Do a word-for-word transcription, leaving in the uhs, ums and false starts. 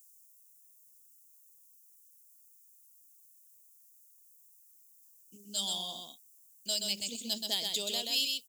No, no, en Netflix no está. Yo la vi